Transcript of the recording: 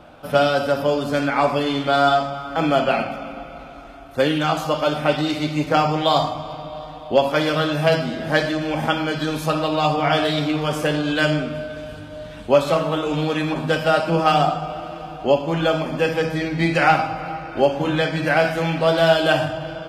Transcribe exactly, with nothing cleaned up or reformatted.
فاز فوزا عظيما. أما بعد، فإن أصدق الحديث كتاب الله، وخير الهدي هدي محمد صلى الله عليه وسلم، وشر الأمور محدثاتها، وكل محدثة بدعة، وكل بدعة ضلالة،